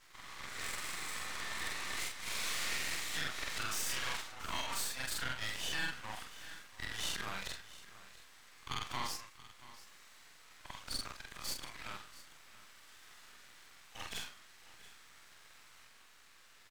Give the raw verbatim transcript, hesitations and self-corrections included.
Das sieht auch gut aus. Jetzt können wir hier noch Lichtleid anpassen. Machen es gerade etwas dunkler. Und